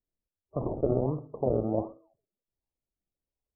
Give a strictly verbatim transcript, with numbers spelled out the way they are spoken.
Abstinenz Keule.